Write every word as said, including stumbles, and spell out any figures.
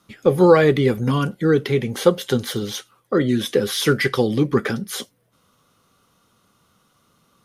A variety of non-irritating substances are used as surgical lubricants.